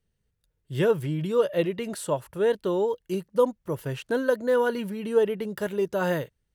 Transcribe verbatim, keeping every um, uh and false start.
यह video editing software तो एकदम प्रोफ़ेशनल लगने वाली वीडियो एडिटिंग कर लेता है।